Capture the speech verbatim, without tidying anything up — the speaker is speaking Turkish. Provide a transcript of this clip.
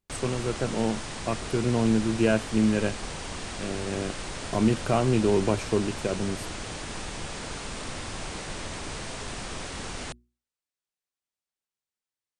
Sonra zaten o aktörün oynadığı diğer filmlere e, Amir Khan mıydı o başroldeki adamın?